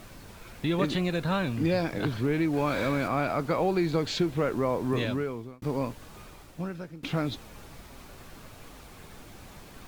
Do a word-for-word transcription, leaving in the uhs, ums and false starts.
You're watching it, it at home. Yeah, it was really wide. I mean, I, I got all these like Super eight ro ro yeah. reels. I thought, well, I wonder if they can trans.